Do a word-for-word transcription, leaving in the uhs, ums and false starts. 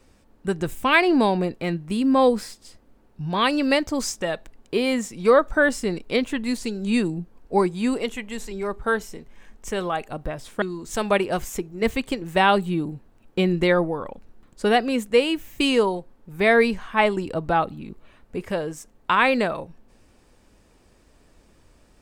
the defining moment and the most monumental step is your person introducing you, or you introducing your person to like a best friend, somebody of significant value in their world. So that means they feel very highly about you, because I know